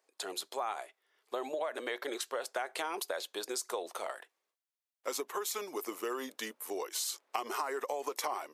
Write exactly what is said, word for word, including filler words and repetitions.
Terms apply. Learn more at americanexpress.com slash business gold card. As a person with a very deep voice, I'm hired all the time